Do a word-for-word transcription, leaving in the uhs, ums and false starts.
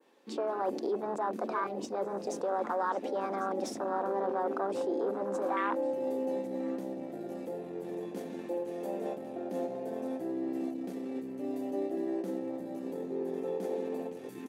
like evens out the time. She doesn't just do like a lot of piano and just a little bit of vocal. She evens it out.